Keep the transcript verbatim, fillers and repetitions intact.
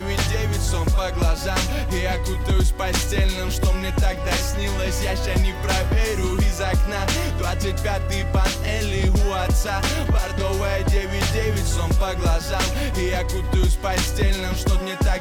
Дэвидсон по глазам. Я кутаюсь в постельном, что мне тогда снилось. Я ща не проверю из окна. Двадцать пятый панели у отца. Бордовая девять Дэвидсон по глазам. Я кутаюсь в постельном, что мне тогда